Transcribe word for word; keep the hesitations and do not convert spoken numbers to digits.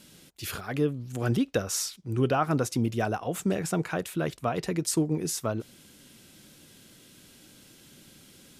Die Frage, woran liegt das? Nur daran, dass die mediale Aufmerksamkeit vielleicht weitergezogen ist, weil